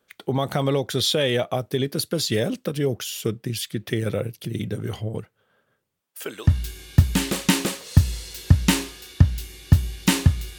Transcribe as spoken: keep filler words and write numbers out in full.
Och man kan väl också säga att det är lite speciellt att vi också diskuterar ett krig där vi har förlorat.